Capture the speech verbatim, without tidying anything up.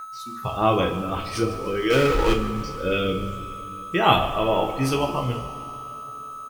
zu verarbeiten nach dieser Folge. Und ähm, ja, aber auch diese Woche haben wir